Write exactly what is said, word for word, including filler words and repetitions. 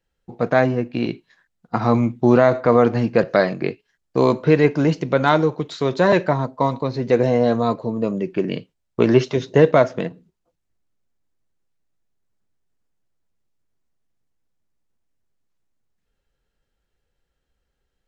पता ही है कि हम पूरा कवर नहीं कर पाएंगे। तो फिर एक लिस्ट बना लो, कुछ सोचा है कहाँ कौन कौन सी जगह है वहाँ घूमने उमने के लिए? कोई लिस्ट उस्ट है पास में?